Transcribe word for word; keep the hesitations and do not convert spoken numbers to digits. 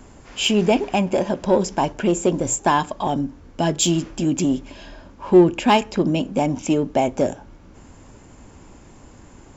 She then ended her post by praising the staff on buggy duty, who tried to make them feel better.